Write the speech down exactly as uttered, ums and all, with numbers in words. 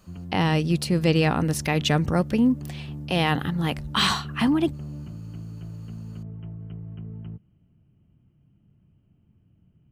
a YouTube video on this guy jump roping, and I'm like, oh, I want to